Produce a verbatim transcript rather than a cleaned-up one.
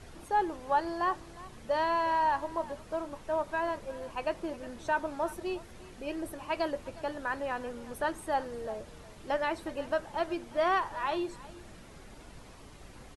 مسلسل ولا ده هما بيختاروا محتوى فعلا الحاجات اللي الشعب المصري بيلمس الحاجة اللي بتتكلم عنه. يعني مسلسل لن اعيش في جلباب ابي ده عايش